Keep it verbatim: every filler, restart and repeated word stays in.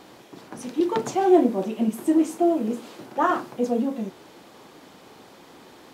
So if you go telling anybody any silly stories, that is where you're going to